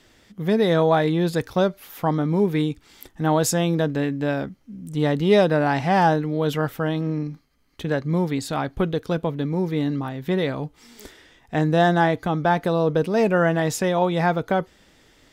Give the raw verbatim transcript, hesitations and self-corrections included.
video, I used a clip from a movie, and I was saying that the, the, the idea that I had was referring to that movie. So I put the clip of the movie in my video, and then I come back a little bit later and I say, oh, you have a copy.